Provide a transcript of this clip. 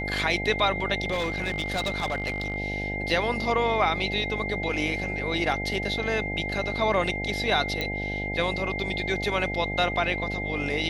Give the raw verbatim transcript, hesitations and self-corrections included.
খাইতে পারবোটা কি বা ওইখানে বিখ্যাত খাবারটা কি। যেমন ধরো আমি যদি তোমাকে বলি এখানে ওই রাজশাহীতে আসলে বিখ্যাত খাবার অনেক কিছুই আছে। যেমন ধরো তুমি যদি হচ্ছে মানে পদ্মার পাড়ের কথা বললে,